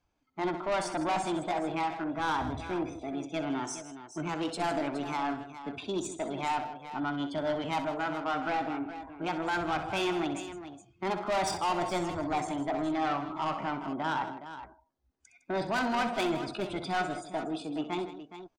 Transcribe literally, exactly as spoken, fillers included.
And of course, the blessings that we have from God, the truth that He's given us. We have each other. We have the peace that we have among each other. We have the love of our brethren. We have the love of our families. And of course, all the physical blessings that we know all come from God. There's one more thing that the Scripture tells us that we should be thankful.